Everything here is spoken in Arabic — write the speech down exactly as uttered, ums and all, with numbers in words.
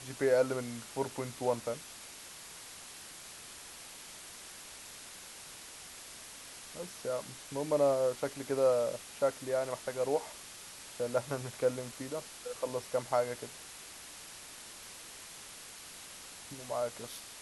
جي بي اقل من فور بوينت وان فاهم. بس يا عم المهم انا شكلي كده شكلي يعني محتاج اروح عشان اللي احنا بنتكلم فيه ده اخلص كام حاجة كده ومعاك يا اسطى.